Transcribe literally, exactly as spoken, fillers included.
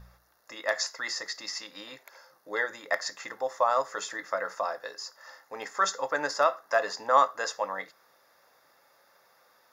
the X three sixty C E where the executable file for Street Fighter five is. When you first open this up, that is not this one right here.